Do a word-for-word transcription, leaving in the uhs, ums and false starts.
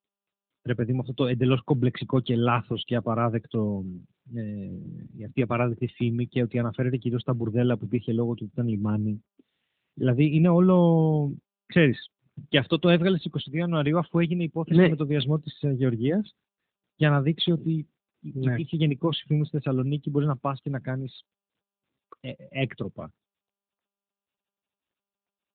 ρε παιδί μου, αυτό το εντελώς κομπλεξικό και λάθος και απαράδεκτο, ε, αυτή η απαράδεκτη φήμη, και ότι αναφέρεται κυρίως στα μπουρδέλα που υπήρχε λόγω του ότι ήταν λιμάνι. Δηλαδή είναι όλο, ξέρεις, και αυτό το έβγαλε στις είκοσι δύο Ιανουαρίου αφού έγινε υπόθεση ναι. με το βιασμό της Γεωργίας, για να δείξει ότι ναι. υπήρχε γενικώς η φήμη στη Θεσσαλονίκη, μπορείς να πας και να κάνεις ε, έκτροπα.